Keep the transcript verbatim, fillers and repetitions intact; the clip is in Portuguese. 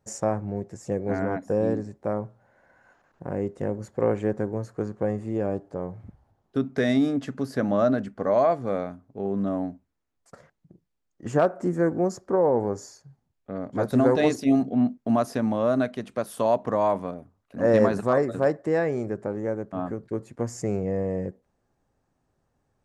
passar muito assim algumas Ah, matérias sim. e tal. Aí tem alguns projetos, algumas coisas para enviar e tal. Tu tem, tipo, semana de prova ou não? Já tive algumas provas. Ah, mas Já tu tive não tem, algumas. assim, um- um- uma semana que, tipo, é só prova, que não tem É, mais vai, aula. vai ter ainda, tá ligado? É porque Ah, eu tô, tipo assim, é,